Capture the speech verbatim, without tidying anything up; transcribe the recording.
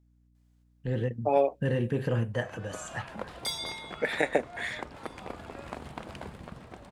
غير اه. غير اللي بيكره الدقة بس.